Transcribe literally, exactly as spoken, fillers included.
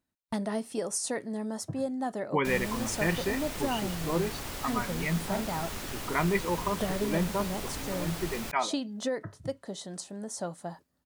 And I feel certain there must be another puede reconocerse por sus flores amarillentas, sus grandes hojas suculentas, profundamente dentadas. She jerked the cushions from the sofa.